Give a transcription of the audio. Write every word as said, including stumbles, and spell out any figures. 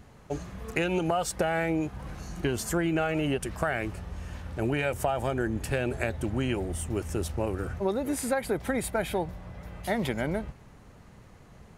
In the Mustang is three ninety at the crank, and we have five hundred ten at the wheels with this motor. Well, this is actually a pretty special engine, isn't it?